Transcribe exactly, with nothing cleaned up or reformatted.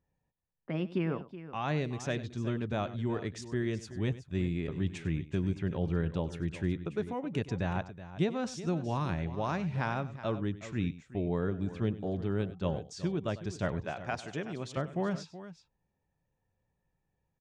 Thank you. I am excited to learn about your experience with the retreat, the Lutheran Older Adults Retreat. But before we get to that, give us the why. Why have a retreat for Lutheran older adults? Who would like to start with that? Pastor Jim, you want to start for us?